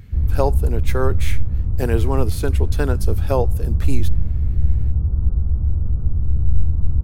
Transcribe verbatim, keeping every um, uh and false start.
health in a church, and is one of the central tenets of health and peace.